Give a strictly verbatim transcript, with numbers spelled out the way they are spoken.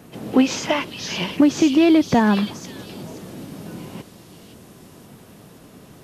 Мы сидели там.